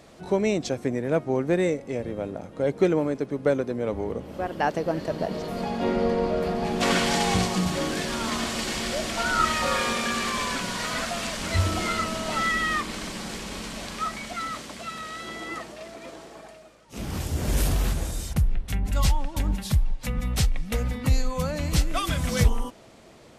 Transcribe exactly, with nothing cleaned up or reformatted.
Comincia a finire la polvere e arriva l'acqua, è quello il momento più bello del mio lavoro. Guardate quanto è bello.